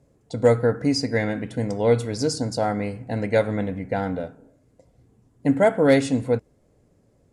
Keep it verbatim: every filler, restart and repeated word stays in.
to broker a peace agreement between the Lord's Resistance Army and the government of Uganda. In preparation for